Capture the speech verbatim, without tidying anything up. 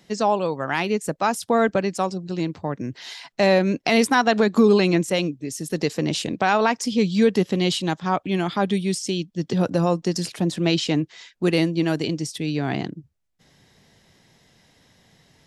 is all over, right? It's a buzzword, but it's also really important. Um, and it's not that we're Googling and saying this is the definition, but I would like to hear your definition of how, you know, how do you see the, the whole digital transformation within, you know, the industry you're in?